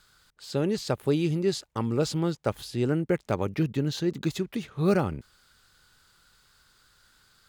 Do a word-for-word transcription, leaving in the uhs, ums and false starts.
سٲنس صفٲیی ہٕنٛدس عملس منٛز تفصیلن پیٹھ توجہ دنہٕ سۭتۍ گژھِو تُہۍ حٲران۔